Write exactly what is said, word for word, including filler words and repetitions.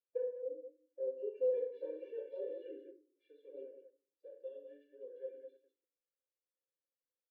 Bir şey soracağım. Sen daha önce hiç böyle acayip bir